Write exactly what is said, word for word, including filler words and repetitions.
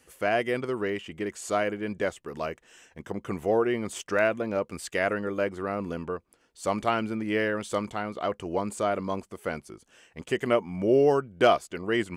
fag end of the race, she'd get excited and desperate-like, and come cavorting and straddling up and scattering her legs around limber, sometimes in the air and sometimes out to one side amongst the fences, and kicking up more dust and raising